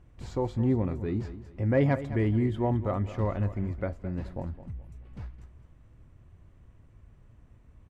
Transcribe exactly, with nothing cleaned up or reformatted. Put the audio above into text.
To source a new one of these, it may have to be a used one, but I'm sure anything is better than this one.